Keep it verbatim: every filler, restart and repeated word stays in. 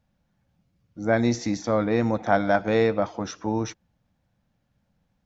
زنی سی ساله مطلقه و خوشپوش